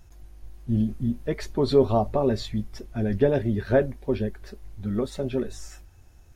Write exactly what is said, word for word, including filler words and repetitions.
Il y exposera par la suite à la galerie Red Project de Los Angeles.